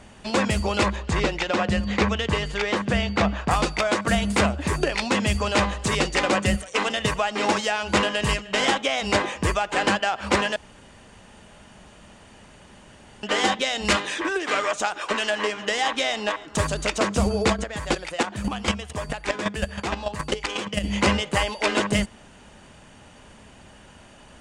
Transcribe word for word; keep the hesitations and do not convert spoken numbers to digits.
Women gonna change the budget, even the disrespect and perplex. Them women gonna change the budget, even the live a New York, gonna live there again. Live a Canada, gonna there again. Live a Russia, gonna live there again. Cha cha cha cha cha. What am I telling me? Say, my name is Contact Terrible amongst the Eden. Anytime on the test.